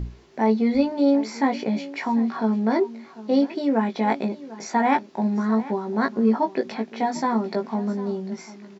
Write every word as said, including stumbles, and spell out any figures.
By using names such as Chong Heman, A P Rajah and Syed Omar Mohamed, we hope to capture some of the common names.